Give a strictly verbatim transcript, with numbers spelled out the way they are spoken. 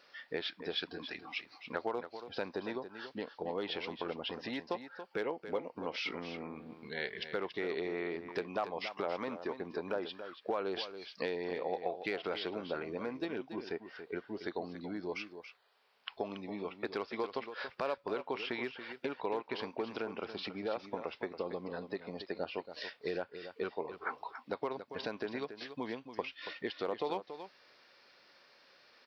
es de setenta y dos hilos, ¿de acuerdo? ¿Está entendido? Bien, como veis es un problema sencillito, pero bueno, nos, mm, eh, espero que eh, entendamos claramente o que entendáis cuál es eh, o, o qué es la segunda ley de Mendel, el cruce, el cruce con individuos con individuos heterocigotos para poder conseguir el color que se encuentra en recesividad con respecto al dominante, que en este caso era el color blanco. ¿De acuerdo? ¿Está entendido? Muy bien, pues esto era todo.